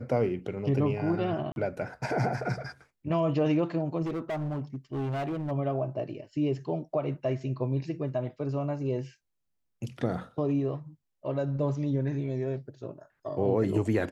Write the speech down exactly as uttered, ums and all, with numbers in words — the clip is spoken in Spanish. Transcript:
estaba ahí, pero no Qué tenía locura. plata. No, yo digo que un concierto tan multitudinario no me lo aguantaría. Si es con cuarenta y cinco mil, cincuenta mil personas y es Claro. jodido. Ahora dos millones y medio de personas. No, Oh, qué y yo vi a